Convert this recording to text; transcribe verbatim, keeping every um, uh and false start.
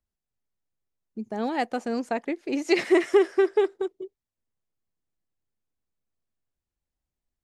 Então, é, tá sendo um sacrifício.